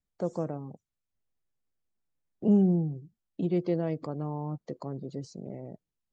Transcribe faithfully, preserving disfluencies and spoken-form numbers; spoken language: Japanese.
だから、うん、入れてないかなって感じですね。